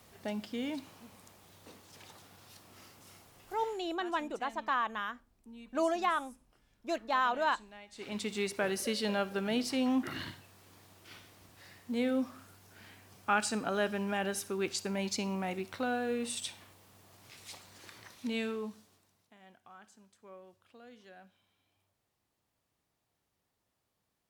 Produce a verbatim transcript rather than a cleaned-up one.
Thank you พรุ่งนี้มันวันหยุดราชการนะรู้หรือยังหยุดยาวด้วย Introduced by decision of the meeting New Item eleven matters for which the meeting may be closed New and Item twelve closure